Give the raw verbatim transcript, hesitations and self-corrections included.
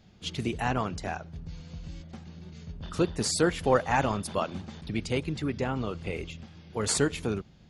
to the Add-on tab. Click the Search for Add-ons button to be taken to a download page, or search for the